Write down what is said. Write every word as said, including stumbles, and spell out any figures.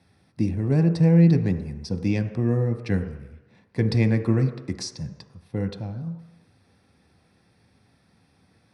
The hereditary dominions of the Emperor of Germany contain a great extent of fertile